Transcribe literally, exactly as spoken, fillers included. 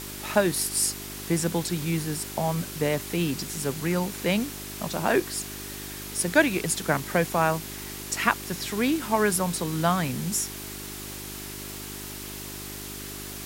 posts visible to users on their feed. This is a real thing, not a hoax. So go to your Instagram profile, tap the three horizontal lines